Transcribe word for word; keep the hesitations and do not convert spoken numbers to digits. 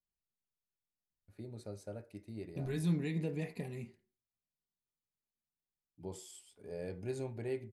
في مسلسلات كتير يعني. بريزون بريك ده بيحكي عن ايه؟ بص، بريزون بريك